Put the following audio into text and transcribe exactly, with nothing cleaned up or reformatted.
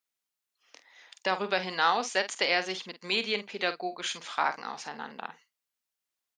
Darüber hinaus setzte er sich mit medienpädagogischen Fragen auseinander.